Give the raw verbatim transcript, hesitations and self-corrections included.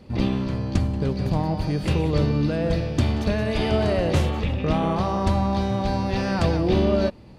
They'll pump you full of lead, turning your head wrong. Yeah, I would.